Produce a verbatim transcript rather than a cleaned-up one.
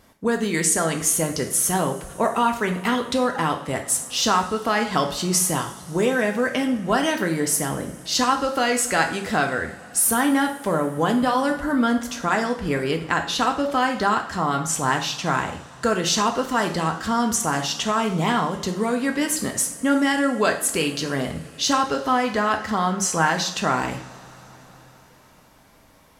Whether you're selling scented soap or offering outdoor outfits, Shopify helps you sell. Wherever and whatever you're selling, Shopify's got you covered. Sign up for a one dollar per month trial period at shopify.com slash try. Go to shopify.com slash try now to grow your business, no matter what stage you're in. Shopify.com slash try.